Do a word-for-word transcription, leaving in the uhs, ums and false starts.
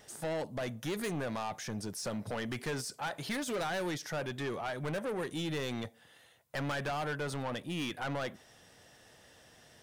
fault by giving them options at some point, because I, here's what I always try to do. I, whenever we're eating and my daughter doesn't want to eat, I'm like,